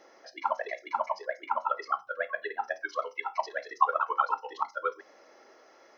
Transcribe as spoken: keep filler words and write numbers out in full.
We cannot dedicate, we cannot consider, we cannot follow this round. The brain when living and death do struggle, given consideration is however that would have for this round. The world